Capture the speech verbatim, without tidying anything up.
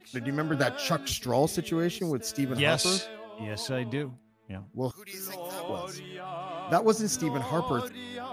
Do you remember that Chuck Stroll situation with Stephen yes. Harper? Yes, I do. Yeah. Well, who do you think that was? That wasn't Stephen Harper.